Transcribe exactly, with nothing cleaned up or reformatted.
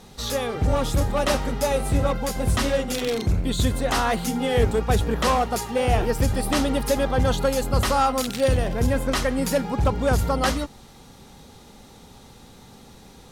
Мощным порядком дайте работать с лением. Пишите ахинею, твой патч приход от тлен. Если ты с ними не в теме, поймешь, что есть на самом деле. На несколько недель будто бы остановил